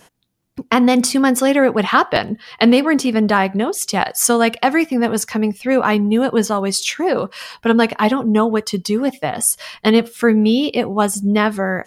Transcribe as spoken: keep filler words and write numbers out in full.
And then two months later, it would happen. And they weren't even diagnosed yet. So like everything that was coming through, I knew it was always true. But I'm like, I don't know what to do with this. And it, for me, it was never